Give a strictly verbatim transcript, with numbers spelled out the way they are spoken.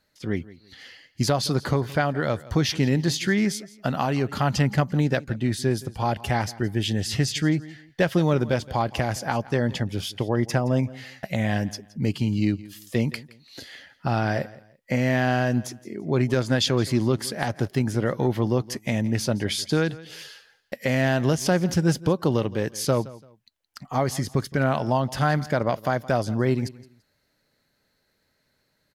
Three. He's also the co-founder of Pushkin Industries, an audio content company that produces the podcast Revisionist History. Definitely one of the best podcasts out there in terms of storytelling and making you think. Uh, and what he does in that show is he looks at the things that are overlooked and misunderstood. And let's dive into this book a little bit. So obviously this book's been out a long time. It's got about five thousand ratings.